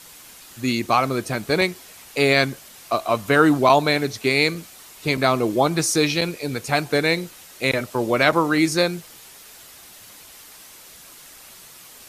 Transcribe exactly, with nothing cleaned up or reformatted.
the bottom of the tenth inning, and a, a very well-managed game came down to one decision in the tenth inning, and for whatever reason,